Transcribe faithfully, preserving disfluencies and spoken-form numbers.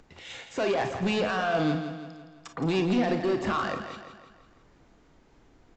So yes, we, um, we, we had a good time.